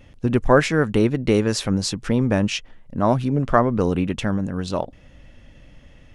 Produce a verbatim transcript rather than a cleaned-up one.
The departure of David Davis from the Supreme Bench, in all human probability, determined the result.